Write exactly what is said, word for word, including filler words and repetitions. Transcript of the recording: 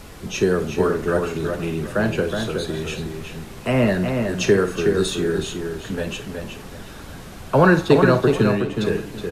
the chair of the board of directors of the Canadian Franchise Association, and, and the chair for this year's convention. I wanted to take an opportunity to